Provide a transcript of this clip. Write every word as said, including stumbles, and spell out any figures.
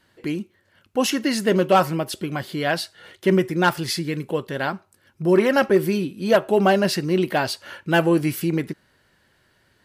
πώς σχετίζεται με το άθλημα της πυγμαχίας και με την άθληση γενικότερα? Μπορεί ένα παιδί ή ακόμα ένας ενήλικας να βοηθηθεί με την